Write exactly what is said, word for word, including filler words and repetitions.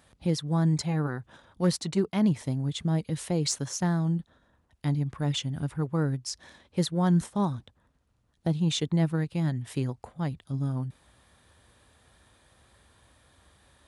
His one terror was to do anything which might efface the sound and impression of her words, his one thought, that he should never again feel quite alone.